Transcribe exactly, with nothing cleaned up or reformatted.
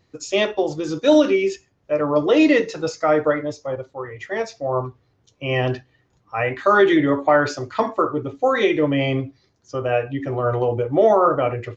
sample's visibilities that are related to the sky brightness by the Fourier transform. And I encourage you to acquire some comfort with the Fourier domain so that you can learn a little bit more about interference